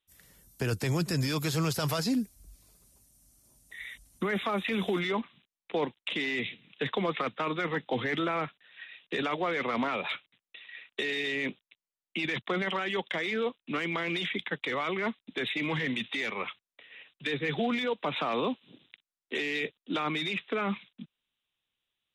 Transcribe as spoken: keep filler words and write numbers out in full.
Pero tengo entendido que eso no es tan fácil. No es fácil, Julio, porque es como tratar de recoger la, el agua derramada. Eh, y después de rayo caído, no hay magnífica que valga, decimos en mi tierra. Desde julio pasado, eh, la ministra